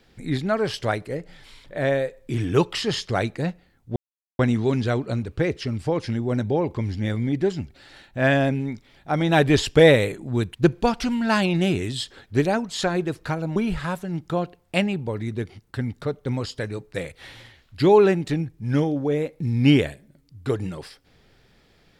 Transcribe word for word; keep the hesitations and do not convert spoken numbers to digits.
He's not a striker. Uh, he looks a striker when he runs out on the pitch. Unfortunately, when a ball comes near him, he doesn't. Um, I mean, I despair with... The bottom line is that outside of Callum, we haven't got anybody that can cut the mustard up there. Joe Linton, nowhere near good enough.